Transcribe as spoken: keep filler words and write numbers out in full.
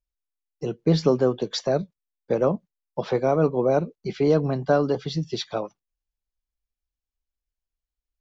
El pes del deute extern, però, ofegava el govern i feia augmentar el dèficit fiscal.